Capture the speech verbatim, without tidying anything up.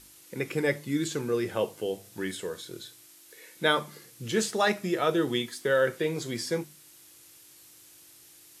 and to connect you to some really helpful resources. Now, just like the other weeks, there are things we simply